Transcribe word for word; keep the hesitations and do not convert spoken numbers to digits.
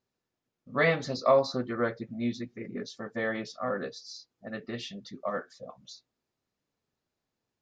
Rams has also directed music videos for various artists, in addition to art films.